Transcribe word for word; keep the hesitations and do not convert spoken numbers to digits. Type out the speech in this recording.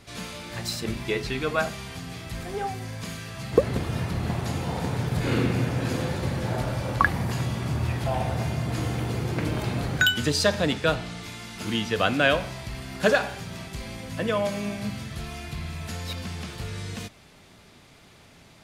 같이 재밌게 즐겨봐요. 안녕. 이제 시작하니까 우리 이제 만나요. 가자. 안녕.